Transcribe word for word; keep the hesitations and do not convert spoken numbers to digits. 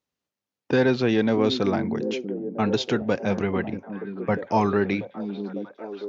There is a universal language, understood by everybody, but already